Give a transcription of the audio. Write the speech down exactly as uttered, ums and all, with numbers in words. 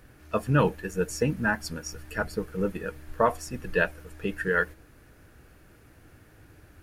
Of note is that Saint Maximus of Capso Calivia prophesied the death of Patriarch